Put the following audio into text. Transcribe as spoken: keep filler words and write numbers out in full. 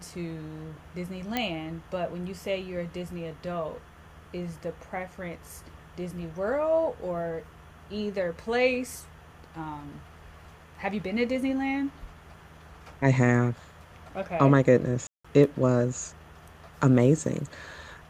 to Disneyland, but when you say you're a Disney adult, is the preference Disney World or either place? Um, have you been to Disneyland? I have. Okay. Oh my goodness. It was amazing.